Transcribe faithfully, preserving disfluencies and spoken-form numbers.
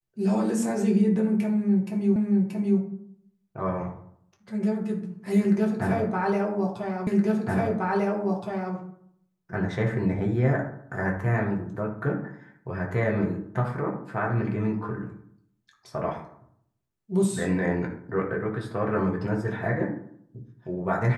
اللي هو لسه عايز يجي ده من كام كام يوم كام يوم. اه. كان جامد جدا. هي الجرافيك فيها انا بيبقى عالي أوي، واقعي أوي. الجرافيك فيها انا بيبقى عالي أوي، واقعي أوي. انا شايف ان هي هتعمل ضجة وهتعمل طفرة في عالم الجيمنج كله بصراحة. بص. لان روك ستار لما بتنزل حاجة وبعدين